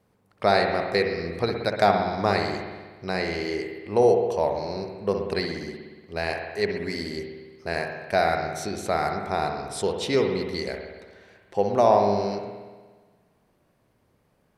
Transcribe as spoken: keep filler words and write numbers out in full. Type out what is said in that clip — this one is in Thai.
กลายมาเป็นผลิตกรรมใหม่ในโลกของดนตรีและ เอ็ม วี และการสื่อสารผ่านโซเชียลมีเดียผมลอง